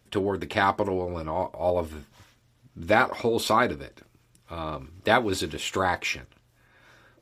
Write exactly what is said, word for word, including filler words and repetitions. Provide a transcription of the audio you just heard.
toward the Capitol and all, all of that whole side of it. Um, that was a distraction.